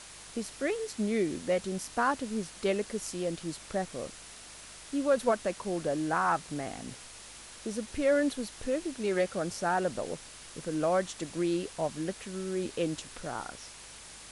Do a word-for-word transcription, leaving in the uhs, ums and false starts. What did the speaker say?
His friends knew that in spite of his delicacy and his prattle, he was what they called a live man. His appearance was perfectly reconcilable with a large degree of literary enterprise.